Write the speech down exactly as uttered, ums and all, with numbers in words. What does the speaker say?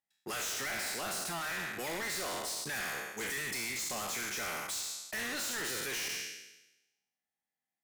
Less stress, less time, more results. Now, with Indeed Sponsored Jobs. And listeners edition.